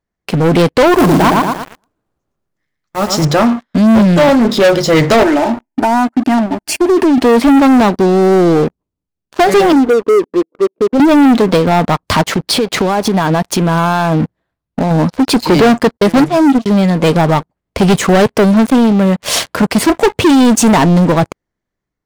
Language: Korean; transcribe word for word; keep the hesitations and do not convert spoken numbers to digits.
이렇게 머리에 떠오른다? 아, 진짜? 음. 어떤 기억이 제일 떠올라? 나 그냥 뭐 친구들도 생각나고, 선생님들도, 그 선생님들 내가 막 다 좋지, 좋아하진 않았지만, 어, 솔직히 고등학교 때 선생님들 중에는 내가 막 되게 좋아했던 선생님을 그렇게 손꼽히진 않는 것 같아.